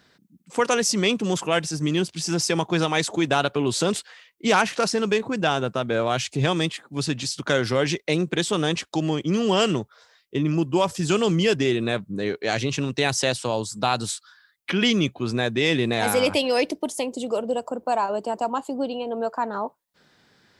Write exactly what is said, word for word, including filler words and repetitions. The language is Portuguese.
fortalecimento muscular desses meninos precisa ser uma coisa mais cuidada pelo Santos, e acho que está sendo bem cuidada, tá, Bel? Eu acho que realmente o que você disse do Caio Jorge é impressionante como em um ano ele mudou a fisionomia dele, né? A gente não tem acesso aos dados clínicos, né, dele, né? Mas ele tem oito por cento de gordura corporal. Eu tenho até uma figurinha no meu canal